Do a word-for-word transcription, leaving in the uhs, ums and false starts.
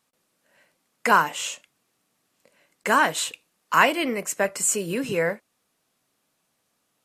Gosh. Gosh, I didn't expect to see you here.